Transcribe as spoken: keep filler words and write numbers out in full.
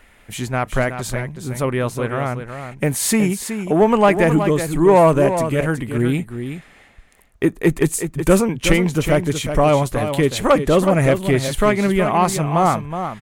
if she's not, if practicing, she's not practicing, then somebody else, somebody later, else on. later on. And C, and C a woman like a that woman who like goes that through all that to get her degree, degree It it, it's, it it doesn't change the fact that she probably wants to have kids. She probably does want to have kids. She's probably going to be an awesome mom.